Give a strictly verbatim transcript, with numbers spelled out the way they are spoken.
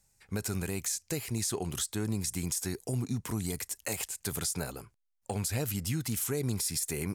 met een reeks technische ondersteuningsdiensten om uw project echt te versnellen. Ons heavy-duty framing systeem